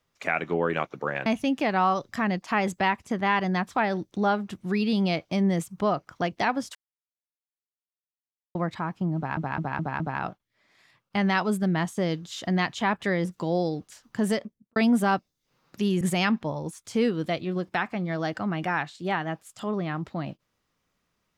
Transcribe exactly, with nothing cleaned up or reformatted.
category, not the brand. I think it all kind of ties back to that. And that's why I loved reading it in this book. Like that was what we're talking about, about, about, about. And that was the message. And that chapter is gold because it brings up these examples too, that you look back and you're like, oh my gosh, yeah, that's totally on point.